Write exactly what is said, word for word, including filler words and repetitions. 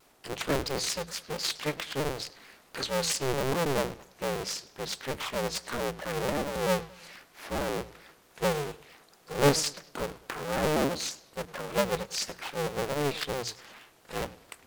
and twenty-six restrictions. As we see in women, these restrictions come primarily from the list of parameters that prohibited sexual relations that